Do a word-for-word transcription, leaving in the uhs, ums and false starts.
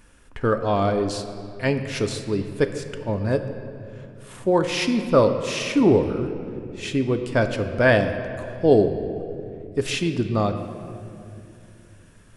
her eyes anxiously fixed on it, for she felt sure she would catch a bad cold if she did not